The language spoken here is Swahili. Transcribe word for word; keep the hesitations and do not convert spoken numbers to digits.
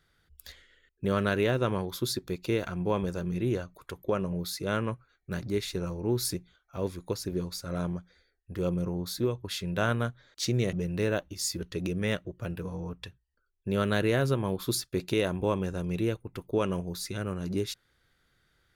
Ni wanariadha mahususi pekee ambao wamedhamiria kutokuwa na uhusiano na jeshi la Urusi au vikosi vya usalama ndio wameruhusiwa kushindana chini ya bendera isiyotegemea upande wowote. Ni wanariadha mahususi pekee ambao wamedhamiria kutokuwa na uhusiano na jeshi